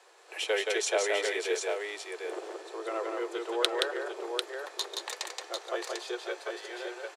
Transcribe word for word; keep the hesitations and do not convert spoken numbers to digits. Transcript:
I'll show you just how easy it is. How easy it is. So we're going to remove the door here. The door here. Place the chips into the unit.